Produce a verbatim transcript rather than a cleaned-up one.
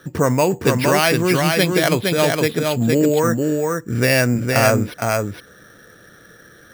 promote the promote drivers. The drivers. You think that'll you think sell that'll tickets sell more, more than than uh, uh,